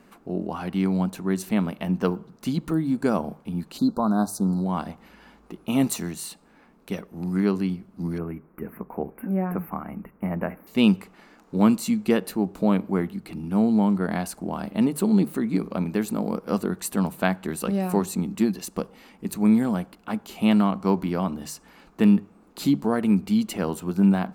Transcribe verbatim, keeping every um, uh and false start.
Well, why do you want to raise a family? And the deeper you go and you keep on asking why, the answers get really, really difficult yeah. to find. And I think once you get to a point where you can no longer ask why, and it's only for you. I mean, there's no other external factors like yeah. forcing you to do this, but it's when you're like, I cannot go beyond this, then keep writing details within that